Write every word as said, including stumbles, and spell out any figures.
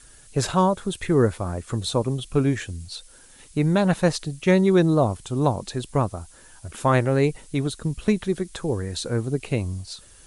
His heart was purified from Sodom's pollutions. He manifested genuine love to Lot, his brother, and finally he was completely victorious over the kings.